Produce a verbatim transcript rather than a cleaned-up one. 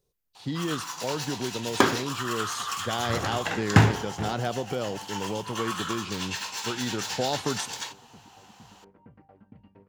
He is arguably the most dangerous guy out there that does not have a belt in the welterweight division for either Crawford's